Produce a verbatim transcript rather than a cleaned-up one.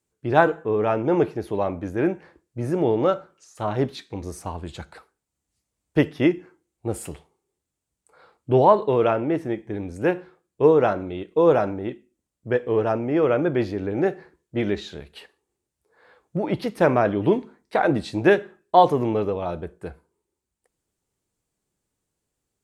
birer öğrenme makinesi olan bizlerin bizim olana sahip çıkmamızı sağlayacak. Peki nasıl? Doğal öğrenme yeteneklerimizle öğrenmeyi, öğrenmeyi ve öğrenmeyi öğrenme becerilerini birleştirerek. Bu iki temel yolun kendi içinde alt adımları da var elbette.